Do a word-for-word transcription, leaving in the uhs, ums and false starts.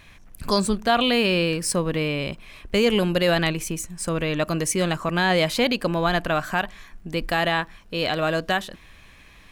consultarle sobre, pedirle un breve análisis sobre lo acontecido en la jornada de ayer y cómo van a trabajar de cara eh, al balotaje.